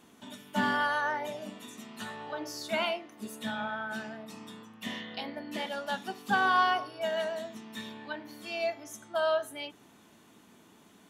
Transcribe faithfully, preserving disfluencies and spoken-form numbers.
fight when strength is gone, in the middle of the fire when fear is closing.